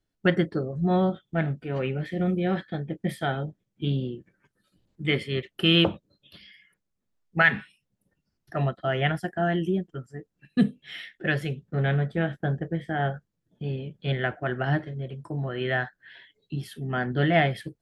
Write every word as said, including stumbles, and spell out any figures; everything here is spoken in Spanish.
Pues de todos modos, bueno, que hoy va a ser un día bastante pesado y decir que, bueno, como todavía no se acaba el día, entonces, pero sí, una noche bastante pesada, eh, en la cual vas a tener incomodidad y sumándole a eso